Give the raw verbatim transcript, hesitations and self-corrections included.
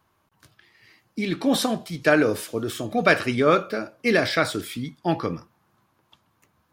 Il consentit à l'offre de son compatriote et l'achat se fit en commun.